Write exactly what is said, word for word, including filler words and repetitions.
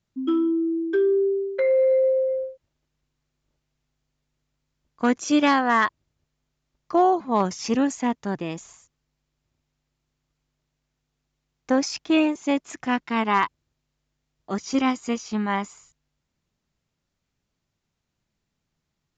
こちらは広報城里です。都市建設課からお知らせします。